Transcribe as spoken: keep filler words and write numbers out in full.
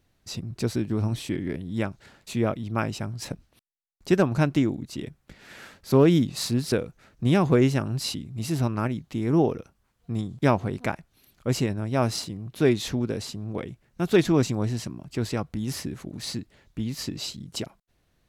情，就是如同血缘一样，需要一脉相承。接着我们看第五节，所以使者，你要回想起你是从哪里跌落了，你要悔改，而且呢，要行最初的行为。那最初的行为是什么？就是要彼此服侍，彼此洗脚。